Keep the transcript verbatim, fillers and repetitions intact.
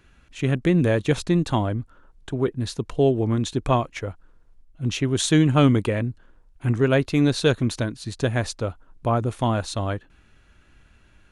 She had been there just in time to witness the poor woman's departure, and she was soon home again and relating the circumstances to Hester by the fireside.